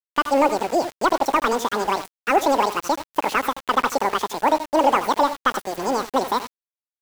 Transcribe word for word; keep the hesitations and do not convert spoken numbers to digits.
Как и многие другие, я предпочитал поменьше о ней говорить. А лучше не говорить вообще, сокрушался, когда подсчитывал прошедшие годы и наблюдал в зеркале старческие изменения на лице,